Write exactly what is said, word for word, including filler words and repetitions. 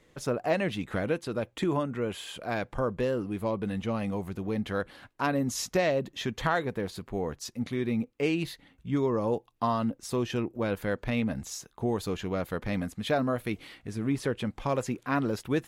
universal energy credit, so that two hundred uh, per bill we've all been enjoying over the winter, and instead should target their supports, including eight euro on social welfare payments, core social welfare payments. Michelle Murphy is a research and policy analyst with